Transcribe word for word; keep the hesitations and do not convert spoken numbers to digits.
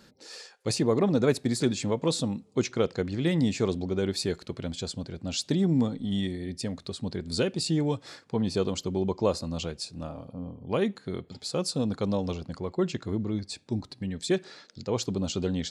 Спасибо огромное. Давайте перед следующим вопросом. Очень краткое объявление. Еще раз благодарю всех, кто прямо сейчас смотрит наш стрим, и тем, кто смотрит в записи его. Помните о том, что было бы классно нажать на лайк, подписаться на канал, нажать на колокольчик и выбрать пункт меню «Все», для того, чтобы наши дальнейшие